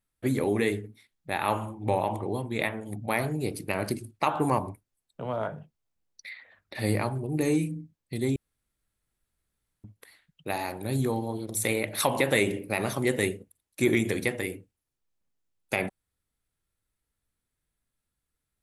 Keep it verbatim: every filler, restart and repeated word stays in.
ví dụ đi, là ông bồ ông rủ ông đi ăn một quán nhà chị nào trên TikTok đúng không, Đúng rồi. thì ông vẫn đi, thì đi là nó vô trong xe không trả tiền, là nó không trả tiền, kêu Yên tự trả tiền, toàn